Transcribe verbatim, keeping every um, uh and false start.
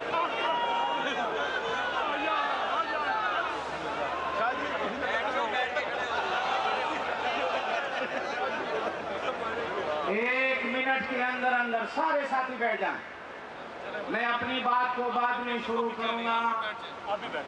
एक मिनट के अंदर अंदर सारे साथी बैठ जाएं। मैं अपनी बात को बाद में शुरू करूंगा।